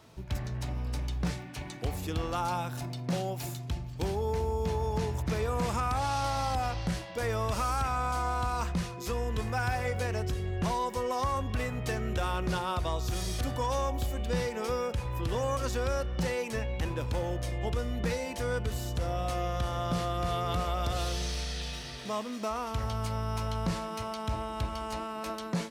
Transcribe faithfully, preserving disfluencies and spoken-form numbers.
Of je laag of hoog, P O H, P O H. Zonder mij werd het halve land blind en daarna was hun toekomst verdwenen. Verloren ze tenen en de hoop op een beter bestaan. Wat een baan.